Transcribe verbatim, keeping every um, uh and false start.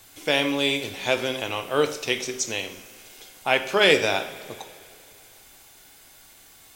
family in heaven and on earth takes its name. I pray that,